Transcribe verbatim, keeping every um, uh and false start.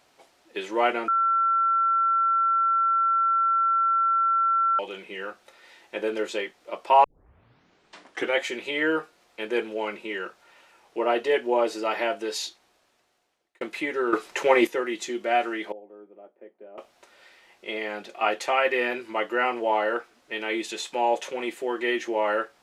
is right on in here, and then there's a, a pop connection here and then one here. What I did was is I have this computer twenty thirty-two battery holder that I picked up, and I tied in my ground wire, and I used a small twenty-four gauge wire